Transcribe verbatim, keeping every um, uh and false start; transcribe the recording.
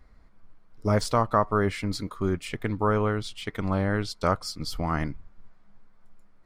Livestock operations include chicken broilers, chicken layers, ducks, and swine.